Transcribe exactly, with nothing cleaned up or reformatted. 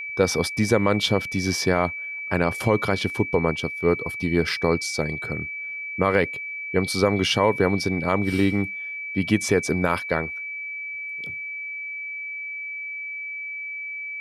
dass aus dieser Mannschaft dieses Jahr eine erfolgreiche Footballmannschaft wird, auf die wir stolz sein können. Marek, wir haben zusammen geschaut, wir haben uns in den Arm gelegen. Wie geht's dir jetzt im Nachgang?